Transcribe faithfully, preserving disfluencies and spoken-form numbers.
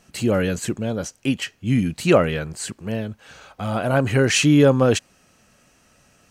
T R A N Superman. That's H U U T R A N Superman. Uh, and I'm Hiroshi. Um, uh,